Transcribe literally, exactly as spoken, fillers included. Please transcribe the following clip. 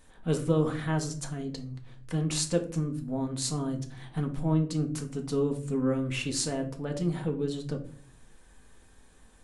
as though hesitating, then stepped on one side, and pointing to the door of the room, she said, letting her visitor